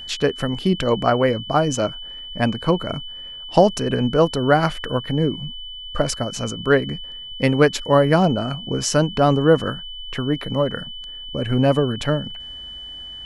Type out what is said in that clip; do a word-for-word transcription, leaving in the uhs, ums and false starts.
fetched it from Quito by way of Baiza and the Coca, halted and built a raft or canoe, Prescott says a brig, in which Orellana was sent down the river to reconnoiter, but who never returned.